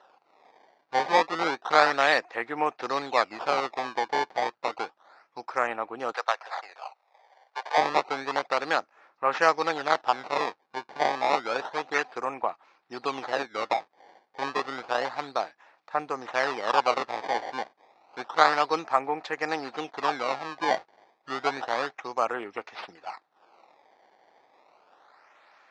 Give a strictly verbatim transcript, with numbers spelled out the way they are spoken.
러시아군이 우크라이나에 대규모 드론과 미사일 공격을 가했다고 우크라이나군이 어제 밝혔습니다. 우크라이나 공군에 따르면 러시아군은 이날 밤사이 우크라이나의 열세 개의 드론과 유도미사일 네 발, 공도주미사일 한 발, 탄도미사일 여러 발을 발사했으며 우크라이나군 방공체계는 이 중 드론 열한 개에 유도미사일 두 발을 요격했습니다.